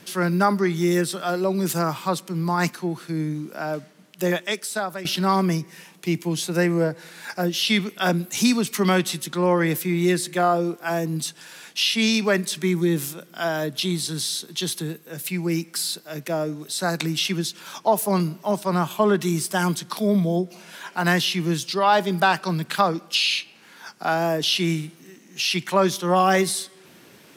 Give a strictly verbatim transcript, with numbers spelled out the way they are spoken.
for a number of years, along with her husband, Michael, who uh, they're ex-Salvation Army people. So they were, uh, she, um, he was promoted to glory a few years ago, and she went to be with uh, Jesus just a, a few weeks ago. Sadly, she was off on off on her holidays down to Cornwall, and as she was driving back on the coach, uh, she she closed her eyes,